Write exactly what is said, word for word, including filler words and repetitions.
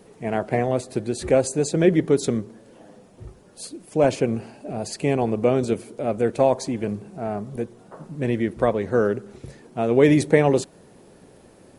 and our panelists to discuss this and maybe put some flesh and uh, skin on the bones of, of their talks even um, that many of you have probably heard. Uh, the way these panelists